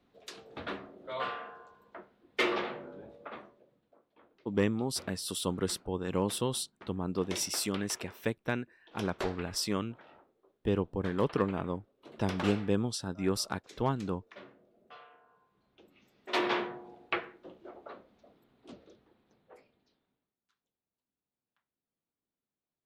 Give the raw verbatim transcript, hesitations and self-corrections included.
Vemos a estos hombres poderosos tomando decisiones que afectan a la población, pero por el otro lado, también vemos a Dios actuando